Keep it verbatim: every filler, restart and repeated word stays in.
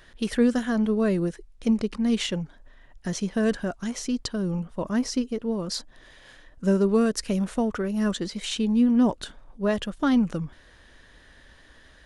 He threw the hand away with indignation as he heard her icy tone, for icy it was, though the words came faltering out as if she knew not where to find them.